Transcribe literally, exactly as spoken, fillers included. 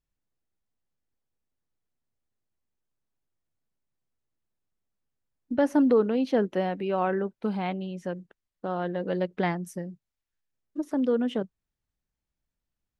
बस हम दोनों ही चलते हैं अभी, और लोग तो है नहीं, सब अलग अलग प्लान्स है। बस हम दोनों चलते।